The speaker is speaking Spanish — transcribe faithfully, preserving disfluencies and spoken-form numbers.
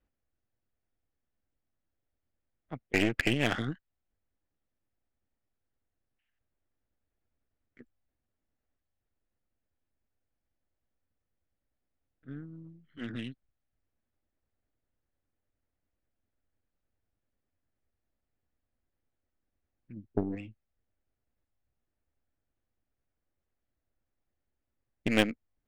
Ok, ok, ajá. Mm, ujú. Ok. Y me,